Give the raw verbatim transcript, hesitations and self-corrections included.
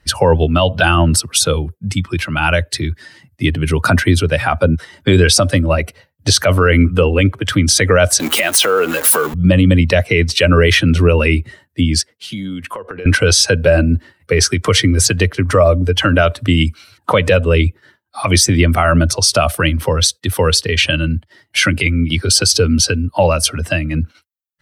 these horrible meltdowns were so deeply traumatic to the individual countries where they happen. Maybe there's something like discovering the link between cigarettes and cancer, and that for many, many decades, generations really, these huge corporate interests had been basically pushing this addictive drug that turned out to be quite deadly. Obviously, the environmental stuff, rainforest deforestation and shrinking ecosystems and all that sort of thing. And